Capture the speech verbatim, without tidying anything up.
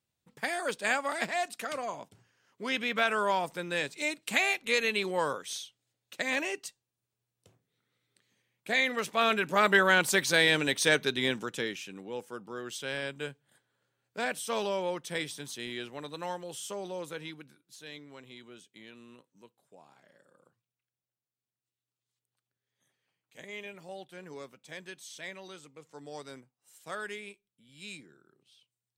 Paris to have our heads cut off. We'd be better off than this. It can't get any worse. Can it? Kane responded probably around six a.m. and accepted the invitation. Wilfred Bruce said that solo O Taste and See is one of the normal solos that he would sing when he was in the choir. Kane and Holton, who have attended Saint Elizabeth for more than thirty years,